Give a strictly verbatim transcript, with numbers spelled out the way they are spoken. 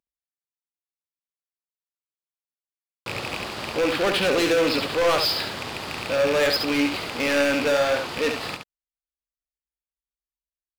Well, unfortunately, there was a frost uh, last week, and uh, it